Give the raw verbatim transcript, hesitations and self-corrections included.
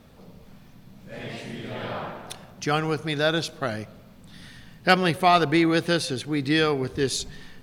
Thanks be to God. Join with me, let us pray. Heavenly Father, be with us as we deal with this